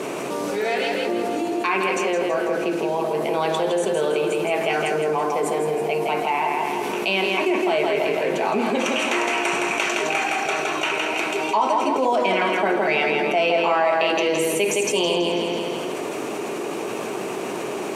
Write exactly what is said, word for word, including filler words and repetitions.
You ready? I get to work with people with intellectual disabilities. They have Down syndrome, autism, and things like that. And I get to play a very good job. All the people in our program, they are ages sixteen